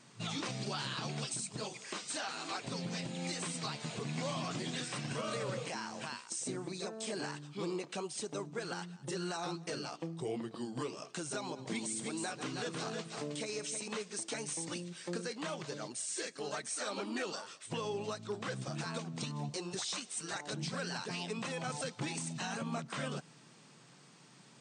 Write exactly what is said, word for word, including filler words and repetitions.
Wow, waste no time. I go at this like LeBron in this lyrical serial killer. When it comes to the Rilla, Dilla, I'm illa. Call me gorilla, cause I'm a beast when I deliver. K F C niggas can't sleep, cause they know that I'm sick like salmonella. Flow like a river, go deep in the sheets like a driller. And then I say peace out of my grilla.